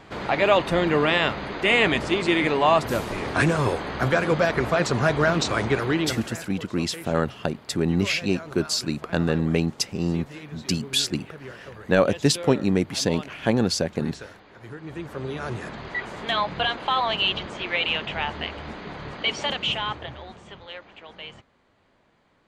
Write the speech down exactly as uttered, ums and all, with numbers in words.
I got all turned around. Damn, it's easy to get lost up here. I know. I've got to go back and find some high ground so I can get a reading. Two to three degrees Fahrenheit to initiate good sleep and then maintain deep sleep. Now, at this point, you may be saying, hang on a second. Have you heard anything from Leon yet? No, but I'm following agency radio traffic. They've set up shop at an old Civil Air Patrol base.